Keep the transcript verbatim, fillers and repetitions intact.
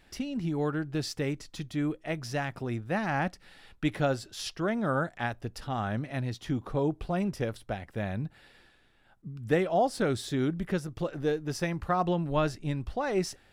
He ordered the state to do exactly that because Stringer at the time and his two co-plaintiffs back then, they also sued because the, the, the same problem was in place.